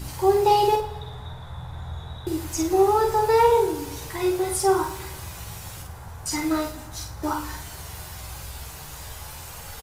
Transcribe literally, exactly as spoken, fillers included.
混んでいる邪魔を唱えるのを控えましょう。じゃないときっと